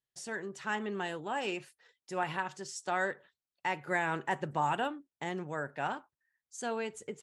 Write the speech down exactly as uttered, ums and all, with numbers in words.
certain time in my life, do I have to start at ground at the bottom and work up? So it's it's